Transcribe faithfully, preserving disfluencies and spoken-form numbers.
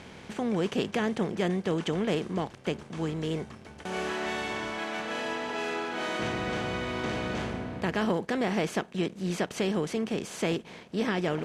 峰會期間同印度總理莫迪會面。大家好，今日係十月二十四號星期四，以下由